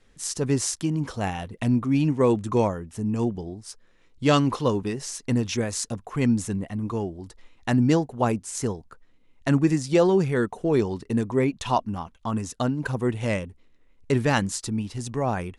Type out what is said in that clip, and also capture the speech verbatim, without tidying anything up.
of his skin-clad and green-robed guards and nobles, young Clovis in a dress of crimson and gold and milk-white silk, and with his yellow hair coiled in a great topknot on his uncovered head, advanced to meet his bride.